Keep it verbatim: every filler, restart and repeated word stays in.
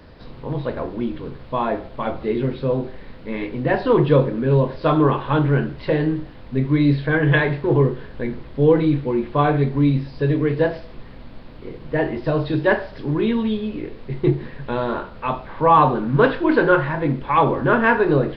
almost like a week, like five five days or so, and, and that's no joke. In the middle of summer, one hundred ten degrees Fahrenheit or like forty, forty-five degrees centigrade. That's that is Celsius. That's really uh, a problem. Much worse than not having power, not having electricity.